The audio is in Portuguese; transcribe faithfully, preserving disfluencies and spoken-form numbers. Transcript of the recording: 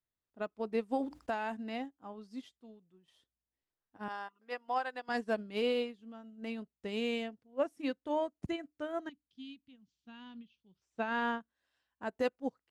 para poder voltar, né, aos estudos. A memória não é mais a mesma, nem o tempo. Assim, eu estou tentando aqui pensar, me esforçar, até porque